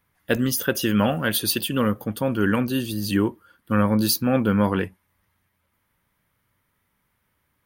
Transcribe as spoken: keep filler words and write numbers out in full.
Administrativement, elle se situe dans le canton de Landivisiau, dans l'arrondissement de Morlaix.